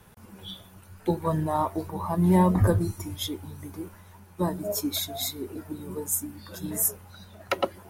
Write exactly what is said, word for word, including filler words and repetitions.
ubona ubuhamya bw'abiteje imbere babikesheje ubuyobozi bwiza